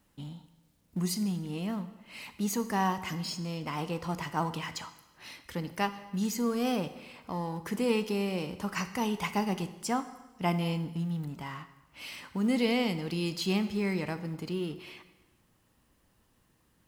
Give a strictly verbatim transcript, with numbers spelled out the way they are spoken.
무슨 의미예요? 미소가 당신을 나에게 더 다가오게 하죠. 그러니까 미소에 어, 그대에게 더 가까이 다가가겠죠? 라는 의미입니다. 오늘은 우리 지엠피엘 여러분들이